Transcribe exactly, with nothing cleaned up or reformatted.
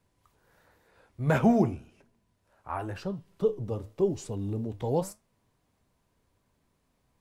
مهول علشان تقدر توصل لمتوسط